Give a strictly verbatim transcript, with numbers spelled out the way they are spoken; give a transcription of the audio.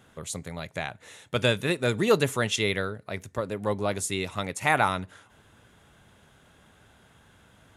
or something like that. But the the, the real differentiator, like the part that Rogue Legacy hung its hat on,